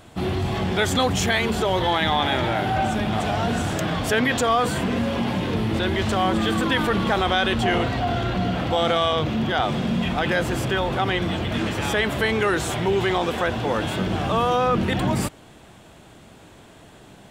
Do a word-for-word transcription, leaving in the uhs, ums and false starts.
There's no chainsaw going on in there. Same guitars? Same guitars. Same guitars, just a different kind of attitude. But uh, yeah, I guess it's still, I mean, same fingers moving on the fretboards. Uh, it was